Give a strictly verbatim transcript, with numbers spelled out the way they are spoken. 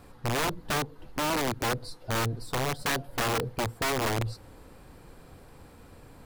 Wood topped E-wickets and Somerset fell to four runs.